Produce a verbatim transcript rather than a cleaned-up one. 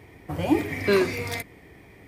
네. 응.